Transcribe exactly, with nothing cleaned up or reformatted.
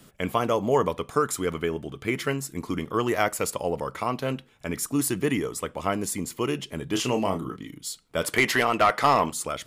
And find out more about the perks we have available to patrons, including early access to all of our content and exclusive videos like behind the scenes footage and additional manga reviews. That's patreon dot com slash